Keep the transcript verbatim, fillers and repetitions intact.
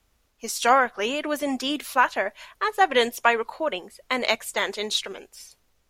Historically it was indeed flatter, as evidenced by recordings and extant instruments.